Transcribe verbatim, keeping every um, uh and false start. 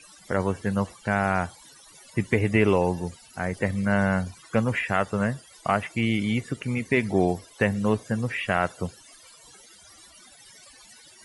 Pra você não ficar... se perder logo. Aí termina ficando chato, né? Acho que isso que me pegou. Terminou sendo chato.